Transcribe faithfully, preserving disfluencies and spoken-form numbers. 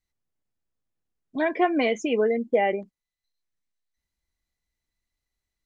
Anche a me, sì, volentieri.